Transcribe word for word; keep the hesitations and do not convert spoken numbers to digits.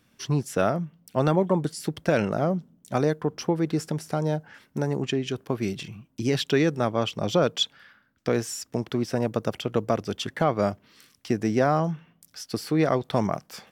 różnice, one mogą być subtelne, ale jako człowiek jestem w stanie na nie udzielić odpowiedzi. I jeszcze jedna ważna rzecz, to jest z punktu widzenia badawczego bardzo ciekawe, kiedy ja stosuję automat